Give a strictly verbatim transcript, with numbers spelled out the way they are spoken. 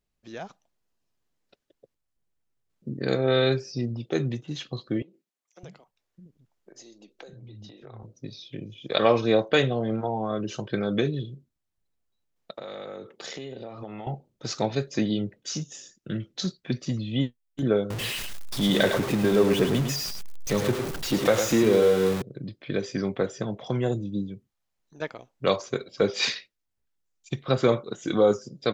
Billard? Euh, si je dis pas de bêtises, je pense que oui. Ah, d'accord. Si je dis pas de bêtises, hein, si je- je- alors je regarde pas énormément euh, le championnat belge, euh, très rarement, parce qu'en fait il y a une petite, une toute petite ville euh, qui est à côté de là où j'habite, et en fait qui est passée euh, depuis la saison passée en première division. D'accord. Alors ça, ça c'est c'est presque, un- c'est- bah, c'est- ça